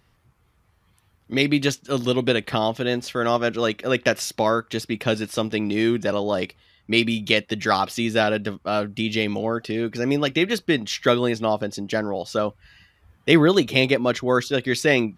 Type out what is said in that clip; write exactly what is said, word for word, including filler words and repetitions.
maybe just a little bit of confidence for an offense, like like that spark, just because it's something new that'll like maybe get the dropsies out of uh, D J Moore too. Because I mean, like they've just been struggling as an offense in general, so they really can't get much worse. Like you're saying,